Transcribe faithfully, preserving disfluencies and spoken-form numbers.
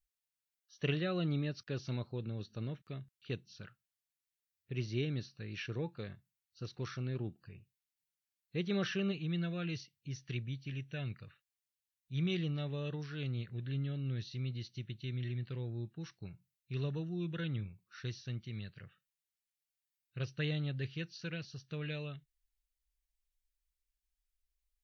Стреляла немецкая самоходная установка «Хетцер», приземистая и широкая, со скошенной рубкой. Эти машины именовались «истребители танков», имели на вооружении удлиненную семидесятипятимиллиметровую пушку и лобовую броню шесть сантиметров. Расстояние до «Хетцера» составляло